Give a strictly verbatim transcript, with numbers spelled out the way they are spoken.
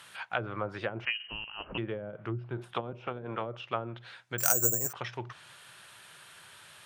Also, wenn man sich anschaut, wie der Durchschnittsdeutsche in Deutschland mit all seiner Infrastruktur